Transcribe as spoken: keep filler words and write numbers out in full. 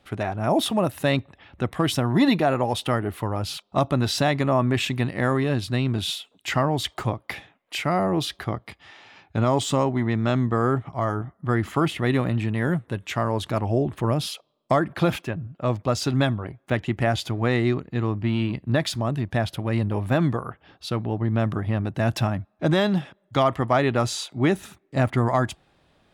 for that. And I also want to thank the person that really got it all started for us up in the Saginaw, Michigan area. His name is Charles Cook. Charles Cook. And also we remember our very first radio engineer that Charles got a hold for us, Art Clifton of blessed memory. In fact, he passed away. It'll be next month. He passed away in November, so we'll remember him at that time. And then God provided us with, after Art's